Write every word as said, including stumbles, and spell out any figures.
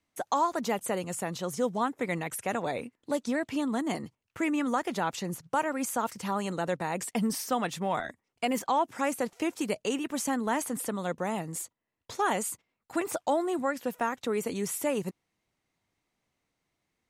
All the jet-setting essentials you'll want for your next getaway, like European linen, premium luggage options, buttery soft Italian leather bags, and so much more. And is all priced at fifty to eighty percent less than similar brands. Plus, Quince only works with factories that use safe